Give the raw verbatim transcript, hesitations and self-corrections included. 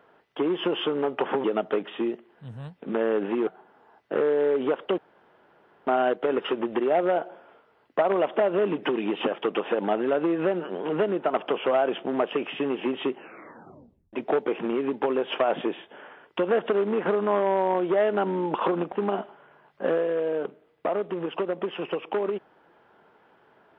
και ίσως να το φοβεί για να παίξει mm-hmm. με δύο. Ε, γι' αυτό να επέλεξε την τριάδα. Παρ' όλα αυτά δεν λειτουργήσε αυτό το θέμα. Δηλαδή δεν, δεν ήταν αυτός ο Άρης που μας έχει συνηθίσει δικό παιχνίδι, πολλές φάσεις. Το δεύτερο ημίχρονο για ένα χρονικό ε, παρότι βρισκόταν πίσω στο σκόρ,